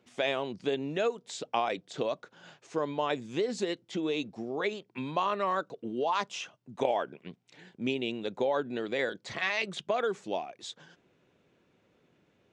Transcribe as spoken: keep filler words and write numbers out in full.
found the notes I took from my visit to a great monarch watch garden, meaning the gardener there tags butterflies